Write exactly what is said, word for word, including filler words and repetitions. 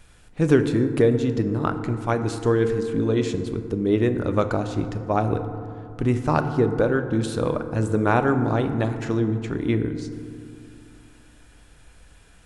Hitherto, Genji did not confide the story of his relations with the Maiden of Akashi to Violet, but he thought he had better do so, as the matter might naturally reach her ears.